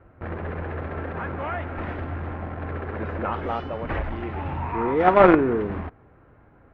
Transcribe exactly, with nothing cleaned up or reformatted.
Das Nachladen dauert ja ewig. Jawohl.